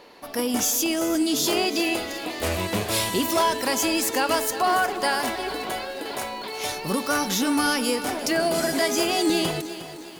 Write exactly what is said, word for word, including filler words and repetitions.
Пока и сил не щадит, и флаг российского спорта в руках сжимает твердо зенит.